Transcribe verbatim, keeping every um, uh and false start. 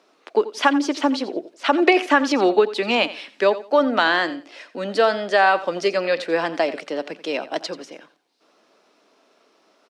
삼십, 삼십오, 삼백삼십오 곳 중에 몇 곳만 운전자 범죄 경력을 조회한다 이렇게 대답할게요. 맞춰보세요.